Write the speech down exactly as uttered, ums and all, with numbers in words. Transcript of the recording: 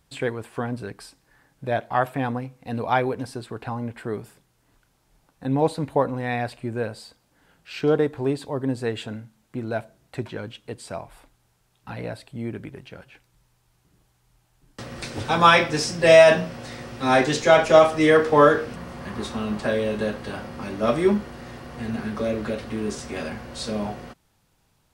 demonstrate with forensics that our family and the eyewitnesses were telling the truth. And most importantly, I ask you this: should a police organization be left to judge itself? I ask you to be the judge. Hi Mike, this is Dad. Uh, I just dropped you off at the airport. I just wanted to tell you that uh, I love you, and I'm glad we got to do this together. So.